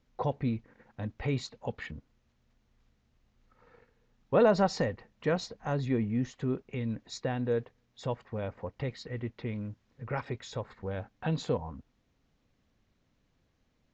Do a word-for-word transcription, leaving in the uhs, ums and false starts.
copy and paste option. Well, as I said, just as you're used to in standard software for text editing, graphics software, and so on.